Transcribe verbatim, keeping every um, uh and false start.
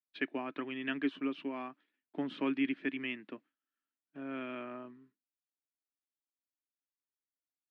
C quattro, quindi neanche sulla sua console di riferimento. Uh,